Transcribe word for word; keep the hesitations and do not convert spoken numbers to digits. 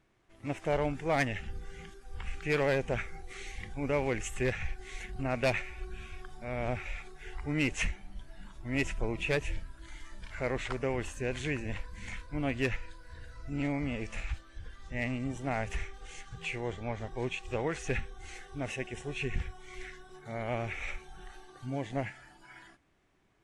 на втором плане. Первое — это удовольствие. Надо э, уметь, уметь получать хорошее удовольствие от жизни. Многие не умеют, и они не знают, от чего же можно получить удовольствие. На всякий случай э, можно